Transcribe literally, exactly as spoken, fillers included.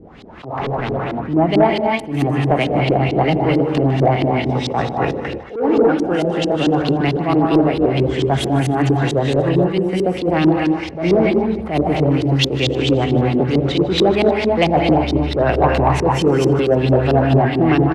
Lehet nekik akár szociológiai vagy valamilyen